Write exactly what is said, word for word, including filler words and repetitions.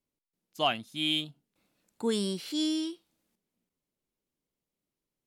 全戲、規戲。